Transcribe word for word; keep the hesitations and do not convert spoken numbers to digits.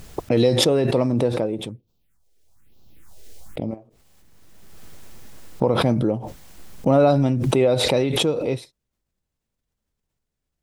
El hecho de todas las mentiras que ha dicho. Que me- Por ejemplo, una de las mentiras que ha dicho es